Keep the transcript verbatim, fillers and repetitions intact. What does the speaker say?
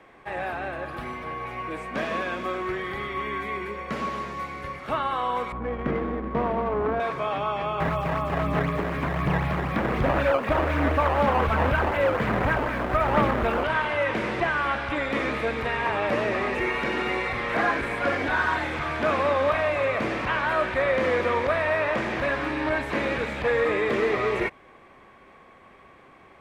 This memory haunts me forever. You're going for my life, coming from the light, dark is the night. That's the night. No way I'll get away, memories here to stay.